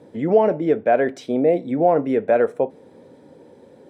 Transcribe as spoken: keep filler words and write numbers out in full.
You want to be a better teammate, you want to be a better football